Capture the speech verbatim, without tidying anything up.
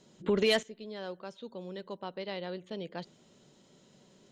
Ipurdia zikina daukazu komuneko papera erabiltzen ikasi.